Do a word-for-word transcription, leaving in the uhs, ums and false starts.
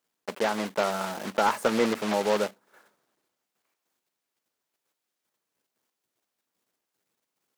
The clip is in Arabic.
يعني انت انت احسن مني في الموضوع ده.